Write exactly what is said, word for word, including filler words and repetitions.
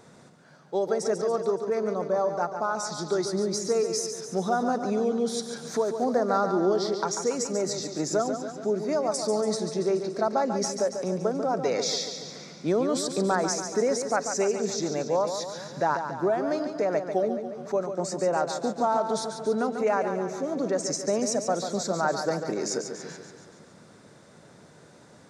O vencedor do Prêmio Nobel da Paz de dois mil e seis, Muhammad Yunus, foi condenado hoje a seis meses de prisão por violações do direito trabalhista em Bangladesh. Yunus e mais três parceiros de negócio da Grameen Telecom foram considerados culpados por não criarem um fundo de assistência para os funcionários da empresa.